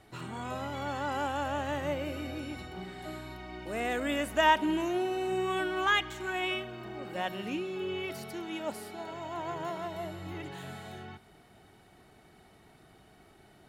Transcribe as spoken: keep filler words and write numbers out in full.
Hide. Where is that moonlight trail that leads to your side?